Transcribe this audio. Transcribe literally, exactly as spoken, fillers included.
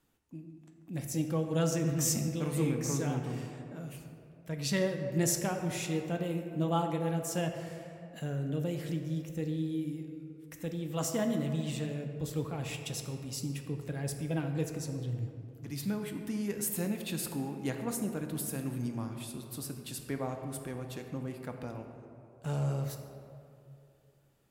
nechci nikoho urazit, Xindl rozumím, X. Rozumím a, takže dneska už je tady nová generace nových lidí, který, který vlastně ani neví, že posloucháš českou písničku, která je zpívaná anglicky samozřejmě. Když jsme už u té scény v Česku, jak vlastně tady tu scénu vnímáš, co, co se týče zpěváků, zpěvaček, nových kapel? Uh,